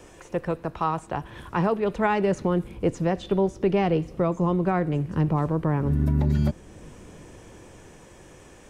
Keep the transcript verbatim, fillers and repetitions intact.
to cook the pasta. I hope you'll try this one. It's vegetable spaghetti. For Oklahoma Gardening, I'm Barbara Brown.